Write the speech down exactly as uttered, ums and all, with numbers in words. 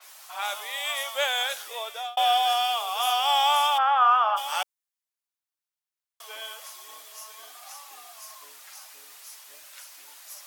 حبیب خدا